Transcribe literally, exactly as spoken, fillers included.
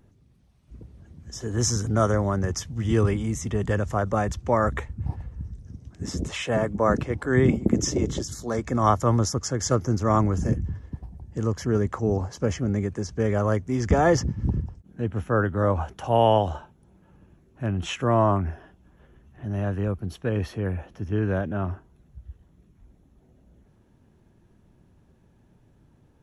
So this is another one that's really easy to identify by its bark. This is the shagbark hickory. You can see it's just flaking off. Almost looks like something's wrong with it. It looks really cool, especially when they get this big. I like these guys. They prefer to grow tall and strong, and they have the open space here to do that now.